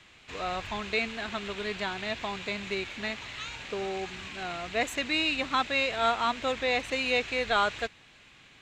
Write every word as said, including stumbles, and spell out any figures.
Fountain हम लोगों ने जाना है, फाउंटेन देखना है। तो वैसे भी यहाँ पे आमतौर पे ऐसे ही है कि रात का